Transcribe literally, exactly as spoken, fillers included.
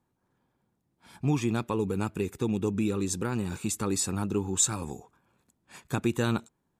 Muži na palube napriek tomu dobíjali zbrane a chystali sa na druhú salvu. Kapitán